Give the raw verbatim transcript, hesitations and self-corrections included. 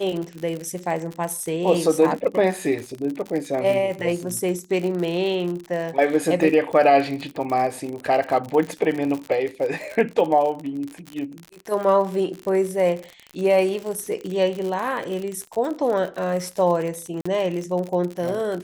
daí você faz um Pô, passeio, sou doido sabe? pra conhecer, sou doido pra conhecer uma É, vinícola daí assim. você experimenta. Aí você É bem. teria coragem de tomar assim, o cara acabou de espremer no pé e fazer, tomar o vinho em seguida. E tomar o vinho, pois é. E aí você, e aí lá eles contam a, a história assim, né? Eles vão Ah, contando